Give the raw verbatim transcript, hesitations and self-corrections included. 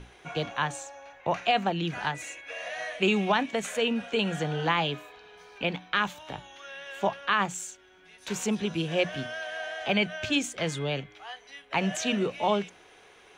get us or ever leave us. They want the same things in life and after for us to simply be happy and at peace as well, until we all